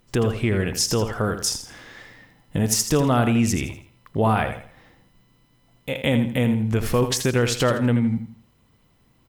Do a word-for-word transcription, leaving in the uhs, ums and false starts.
still here and it still hurts. And it's still not easy. Why? And and the folks that are starting to